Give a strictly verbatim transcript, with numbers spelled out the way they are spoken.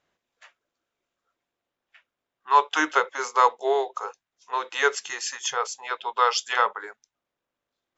Но ты-то пиздаболка, ну детские сейчас нету дождя, блин.